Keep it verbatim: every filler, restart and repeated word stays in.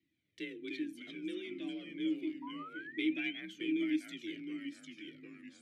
Did, which is a million dollar movie made by an actual movie studio.